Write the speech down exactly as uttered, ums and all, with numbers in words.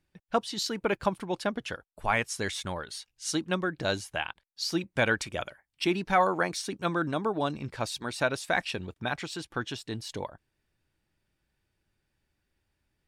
helps you sleep at a comfortable temperature, quiets their snores. Sleep Number does that. Sleep better together. J D Power ranks Sleep Number number one in customer satisfaction with mattresses purchased in-store.